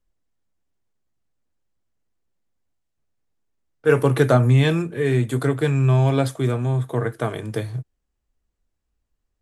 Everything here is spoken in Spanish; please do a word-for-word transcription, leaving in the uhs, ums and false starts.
Pero porque también eh, yo creo que no las cuidamos correctamente.